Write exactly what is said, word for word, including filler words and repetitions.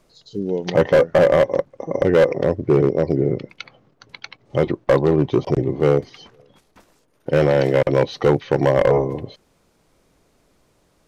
Two of them. I got, I, I, I got, I'm good, I'm good. I, I really just need a vest. And I ain't got no scope for my, uh...